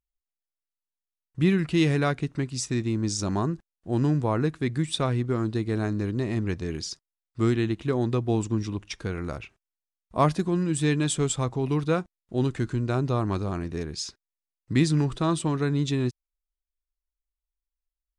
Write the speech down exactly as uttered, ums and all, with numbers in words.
Bir ülkeyi helak etmek istediğimiz zaman, onun varlık ve güç sahibi önde gelenlerine emrederiz. Böylelikle onda bozgunculuk çıkarırlar. Artık onun üzerine söz hak olur da, onu kökünden darmadağın ederiz. Biz Nuh'tan sonra nice